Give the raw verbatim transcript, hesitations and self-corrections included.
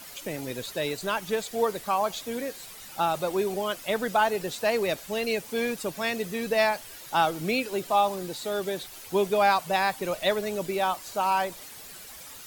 family to stay. It's not just for the college students, uh, but we want everybody to stay. We have plenty of food, so plan to do that. Uh, immediately following the service, we'll go out back. It'll, everything will be outside.